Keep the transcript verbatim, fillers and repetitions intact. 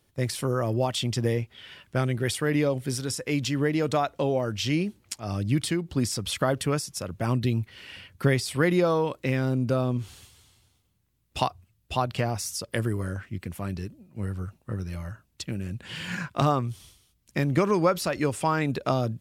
Thanks for uh, watching today. Abounding Grace Radio. Visit us at a g radio dot org. Uh, YouTube, please subscribe to us. It's at Abounding Grace Radio. And um, po- podcasts everywhere. You can find it wherever wherever they are. Tune in. Um, and go to the website. You'll find uh,